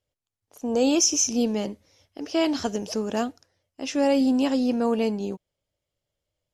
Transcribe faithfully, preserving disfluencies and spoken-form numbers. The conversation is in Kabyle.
Tenna-as i Sliman: Amek ara nexdem tura? Acu ara iniɣ i yimawlan-iw?